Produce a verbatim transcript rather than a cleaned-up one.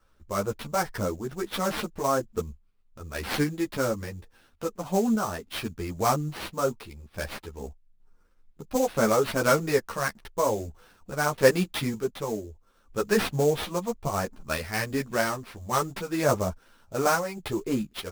by the tobacco with which I supplied them, and they soon determined that the whole night should be one smoking festival. The poor fellows had only a cracked bowl, without any tube at all, but this morsel of a pipe they handed round from one to the other, allowing to each a